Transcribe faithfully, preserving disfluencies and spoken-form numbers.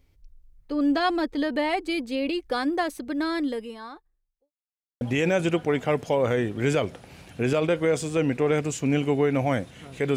तुं'दा मतलब ऐ जे जेह्ड़ी कंध अस बनान लगे आं ডি এন এ যেটো পৰীক্ষাৰ ৰিজাল্ট ৰিজাল্টে কৈ আছে যে মৃতদেহটো সুনীল গগৈ নহয়, সেইটো